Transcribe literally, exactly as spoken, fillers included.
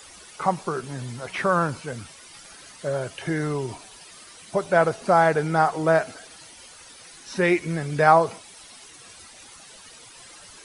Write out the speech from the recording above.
comfort and assurance, and uh, to put that aside and not let Satan and doubt